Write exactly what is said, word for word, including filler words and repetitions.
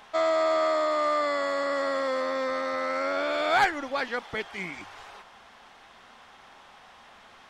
El uruguayo Petit.